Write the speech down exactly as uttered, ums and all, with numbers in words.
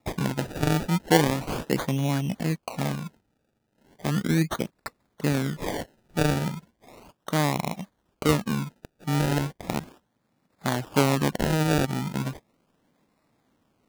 back and forth within one acorn. From Egypt is the sky, Britain, America. I heard it already.